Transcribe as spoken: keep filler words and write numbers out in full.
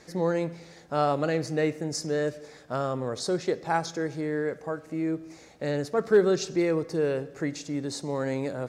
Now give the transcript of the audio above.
This morning, uh, my name is Nathan Smith. Um, I'm an associate pastor here at Parkview, and it's my privilege to be able to preach to you this morning uh,